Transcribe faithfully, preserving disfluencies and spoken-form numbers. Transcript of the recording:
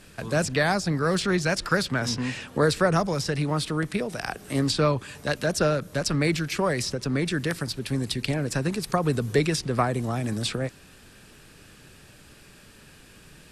That's gas and groceries. That's Christmas. Mm-hmm. Whereas Fred Hubbell has said he wants to repeal that, and so that that's a that's a major choice. That's a major difference between the two candidates. I think it's probably the biggest dividing line in this race.